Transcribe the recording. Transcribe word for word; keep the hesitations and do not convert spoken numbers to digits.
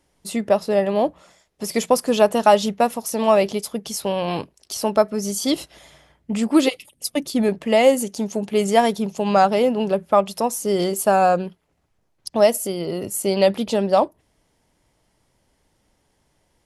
dessus personnellement, parce que je pense que j'interagis pas forcément avec les trucs qui sont, qui sont pas positifs. Du coup, j'ai des trucs qui me plaisent et qui me font plaisir et qui me font marrer. Donc la plupart du temps, c'est ça. Ouais, c'est c'est une appli que j'aime bien.